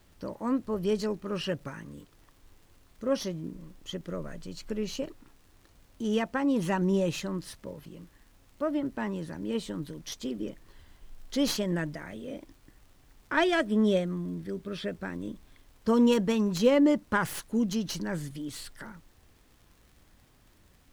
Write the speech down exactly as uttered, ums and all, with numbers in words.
To on powiedział, proszę pani, proszę przyprowadzić Krysię i ja pani za miesiąc powiem. Powiem pani za miesiąc uczciwie, czy się nadaje, a jak nie, mówił, proszę pani, to nie będziemy paskudzić nazwiska.